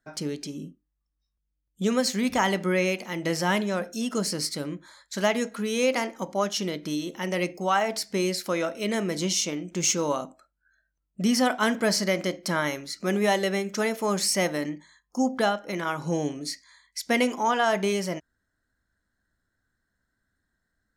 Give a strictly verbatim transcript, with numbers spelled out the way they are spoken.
productivity. You must recalibrate and design your ecosystem so that you create an opportunity and the required space for your inner magician to show up. These are unprecedented times when we are living twenty-four seven, cooped up in our homes, spending all our days and